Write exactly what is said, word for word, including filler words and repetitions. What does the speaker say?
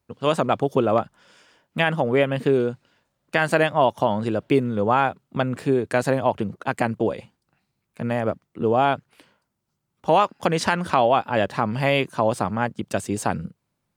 เพราะว่าสำหรับพวกคุณแล้วอะงานของเวรมันคือการแสดงออกของศิลปินหรือว่ามันคือการแสดงออกถึงอาการป่วยกันแน่แบบหรือว่าเพราะว่าคอนดิชันเขาอะอาจจะทำให้เขาสามารถหยิบจัดสีสัน